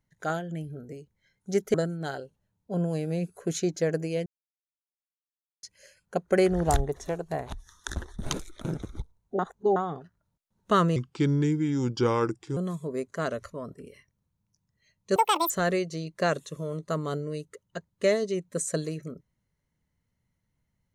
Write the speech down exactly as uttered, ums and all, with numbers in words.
ਕਾਲ ਨਹੀਂ ਹੁੰਦੀ, ਜਿੱਥੇ ਬਣਨ ਨਾਲ ਉਹਨੂੰ ਇਵੇਂ ਖੁਸ਼ੀ ਚੜ੍ਹਦੀ ਹੈ, ਕੱਪੜੇ ਨੂੰ ਰੰਗ ਚੜ੍ਹਦਾ ਹੈ। ਭਾਵੇਂ ਕਿੰਨੀ ਵੀ ਉਜਾੜ ਕਿਉਂ ਨਾ ਹੋਵੇ, ਘਰ ਰਖਵਾਉਂਦੀ ਹੈ। ਜਦੋਂ ਸਾਰੇ ਜੀਅ ਘਰ 'ਚ ਹੋਣ ਤਾਂ ਮਨ ਨੂੰ ਇੱਕ ਅਕਹਿ ਜਿਹੀ ਤਸੱਲੀ ਹੁੰਦੀ।